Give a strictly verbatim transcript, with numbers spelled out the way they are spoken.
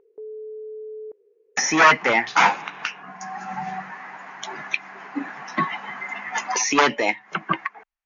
Siete. Siete.